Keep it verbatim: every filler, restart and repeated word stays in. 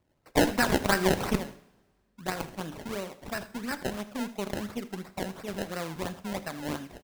és de radiació de la sanció, destinat a no concórrer en circumstàncies agreujants ni atenuants.